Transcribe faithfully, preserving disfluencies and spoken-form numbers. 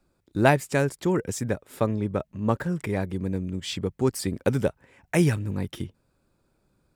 Lifestyle store ꯑꯁꯤꯗ ꯐꯪꯂꯤꯕ ꯃꯈꯜ ꯀꯌꯥꯒꯤ ꯃꯅꯝ ꯅꯨꯡꯁꯤꯕ ꯄꯣꯠꯁꯤꯡ ꯑꯗꯨꯗ ꯑꯩ ꯌꯥꯝ ꯅꯨꯡꯉꯥꯏꯈꯤ꯫